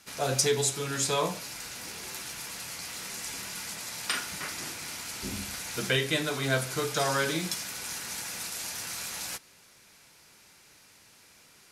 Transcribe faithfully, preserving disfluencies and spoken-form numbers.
about a tablespoon or so. The bacon that we have cooked already.